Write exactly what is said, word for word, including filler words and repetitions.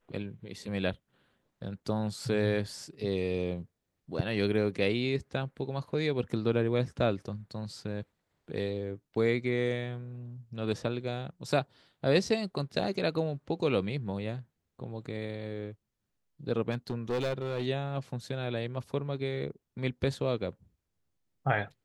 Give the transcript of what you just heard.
el, y similar. Entonces, eh, bueno, yo creo que ahí está un poco más jodido porque el dólar igual está alto. Entonces, eh, puede que mm, no te salga. O sea, a veces encontraba que era como un poco lo mismo, ¿ya? Como que de repente un dólar allá funciona de la misma forma que mil pesos acá. A ver.